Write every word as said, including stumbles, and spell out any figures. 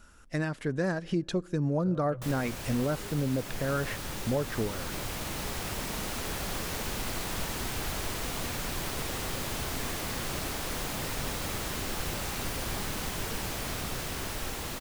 And after that he took them one dark night and left them in the parish mortuary.